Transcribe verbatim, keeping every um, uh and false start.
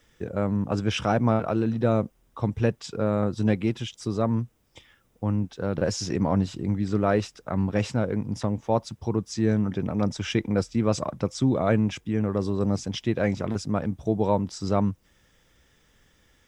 ähm, also wir schreiben halt alle Lieder komplett äh, synergetisch zusammen. Und äh, da ist es eben auch nicht irgendwie so leicht, am Rechner irgendeinen Song vorzuproduzieren und den anderen zu schicken, dass die was dazu einspielen oder so, sondern es entsteht eigentlich alles immer im Proberaum zusammen.